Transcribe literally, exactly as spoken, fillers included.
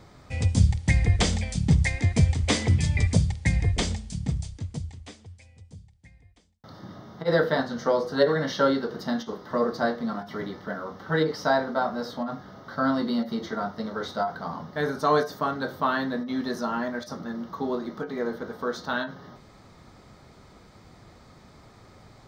Hey there, fans and trolls. Today we're going to show you the potential of prototyping on a three D printer. We're pretty excited about this one, currently being featured on Thingiverse dot com. Guys, it's always fun to find a new design or something cool that you put together for the first time.